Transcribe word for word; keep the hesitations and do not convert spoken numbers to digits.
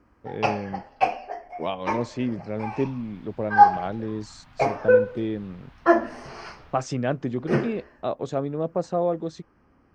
Eh, Wow, no, sí, realmente el- lo paranormal es ciertamente mm, fascinante. Yo creo que, ah, o sea, a mí no me ha pasado algo así